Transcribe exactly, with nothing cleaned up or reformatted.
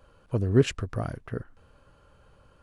for the rich proprietor.